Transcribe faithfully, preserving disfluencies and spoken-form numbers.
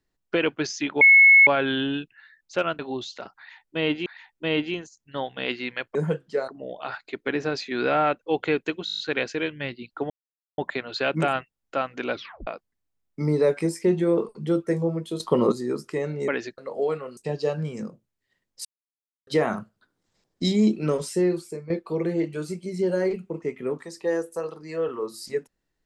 pero pues igual San Andrés me gusta. Medellín, Medellín, no, Medellín me parece Ya. como, ah, qué pereza ciudad, o qué te gustaría hacer en Medellín, como, como que no sea Mi- tan, tan de la ciudad. Mira que es que yo, yo tengo muchos conocidos que han ido, Parece o bueno, no es que hayan ido, ya. Y no sé, usted me corrige, yo sí quisiera ir porque creo que es que hay hasta el río de los siete